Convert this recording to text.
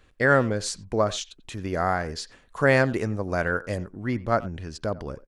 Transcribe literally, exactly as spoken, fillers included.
Aramis blushed to the eyes, crammed in the letter, and rebuttoned his doublet.